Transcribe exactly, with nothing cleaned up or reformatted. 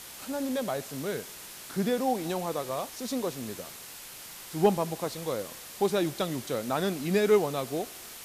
하나님의 말씀을 그대로 인용하다가 쓰신 것입니다. 두 번 반복하신 거예요. 호세아 육 장 육 절, 나는 인애를 원하고